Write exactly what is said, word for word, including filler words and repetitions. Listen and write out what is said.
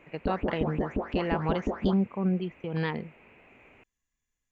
que tú aprendas que el amor es incondicional.